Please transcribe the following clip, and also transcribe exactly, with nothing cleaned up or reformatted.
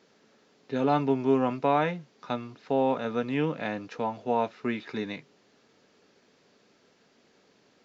Jalan Bunga Rampai Camphor Avenue and Chung Hwa Free Clinic